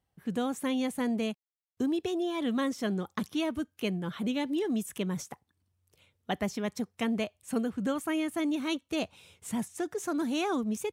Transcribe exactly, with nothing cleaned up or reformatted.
不動産屋さんで海辺にあるマンションの空き家物件の張り紙を見つけました。私は直感でその不動産屋さんに入って早速その部屋を見せて